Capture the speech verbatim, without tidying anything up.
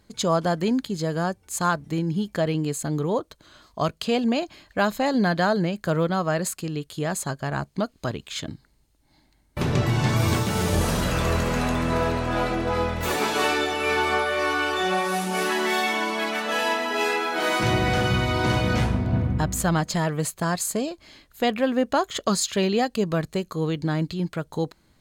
चौदह दिन की जगह सात दिन ही करेंगे संगरोध। और खेल में राफेल नडाल ने कोरोना वायरस के लिए किया सकारात्मक परीक्षण। अब समाचार विस्तार से। फेडरल विपक्ष ऑस्ट्रेलिया के बढ़ते कोविड नाइन्टीन प्रकोप